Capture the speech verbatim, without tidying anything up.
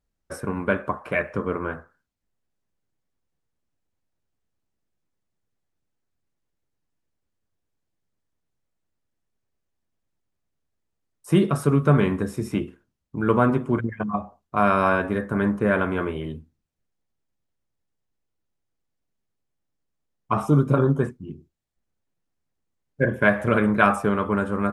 essere un bel pacchetto per me. Sì, assolutamente, sì, sì. Lo mandi pure a- a- direttamente alla mia mail. Assolutamente sì. Perfetto, la ringrazio, una buona giornata.